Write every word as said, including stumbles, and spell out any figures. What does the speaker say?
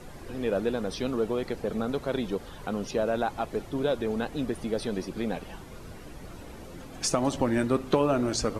General de la Nación luego de que Fernando Carrillo anunciara la apertura de una investigación disciplinaria. Estamos poniendo toda nuestra